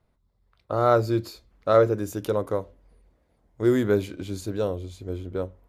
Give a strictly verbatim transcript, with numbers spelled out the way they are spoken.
Ah zut. Ah ouais, t'as des séquelles encore. Oui, oui, bah, je, je sais bien, je s'imagine bien.